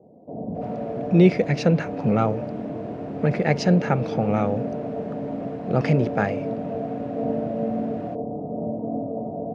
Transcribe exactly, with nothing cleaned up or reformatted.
นี่คือแอคชั่น Time ของเรามันคือแอคชั่น Time ของเราเราแค่หนีไป